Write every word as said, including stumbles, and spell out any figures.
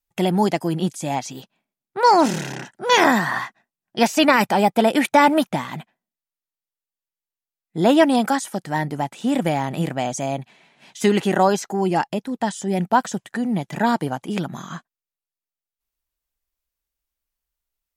ajattele muita kuin itseäsi. Murr, mää. Ja sinä et ajattele yhtään mitään. Leijonien kasvot vääntyvät hirveään irveeseen. Sylki roiskuu ja etutassujen paksut kynnet raapivat ilmaa.